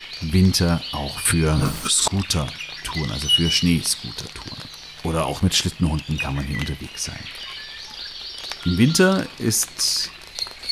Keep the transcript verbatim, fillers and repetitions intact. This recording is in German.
Winter auch für Scooter-Touren, also für Schneescooter-Touren. Oder auch mit Schlittenhunden kann man hier unterwegs sein. Im Winter ist